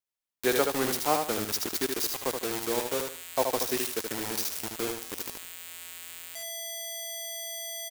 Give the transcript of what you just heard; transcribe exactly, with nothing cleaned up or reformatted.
Der Dokumentarfilm diskutiert das Opfer von Ngorbe auch aus Sicht der feministischen Berichte.